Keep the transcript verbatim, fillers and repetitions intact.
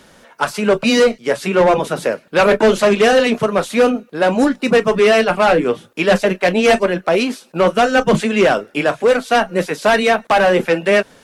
Así lo pide y así lo vamos a hacer. La responsabilidad de la información, la múltiple propiedad de las radios y la cercanía con el país nos dan la posibilidad y la fuerza necesaria para defender